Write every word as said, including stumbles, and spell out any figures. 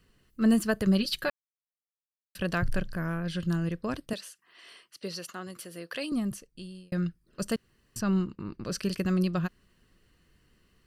Мене звати Марічка, редакторка журналу Reporters, співзасновниця The Ukrainians. І останнім часом, оскільки на мені багато